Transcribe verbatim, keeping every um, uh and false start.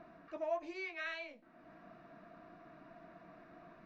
ก็เพราะว่าพี่ไง